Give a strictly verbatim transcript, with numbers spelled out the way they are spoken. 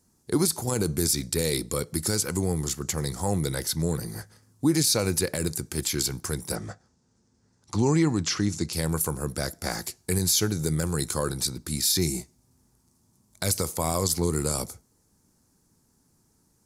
It was quite a busy day, but because everyone was returning home the next morning, we decided to edit the pictures and print them. Gloria retrieved the camera from her backpack and inserted the memory card into the P C. As the files loaded up,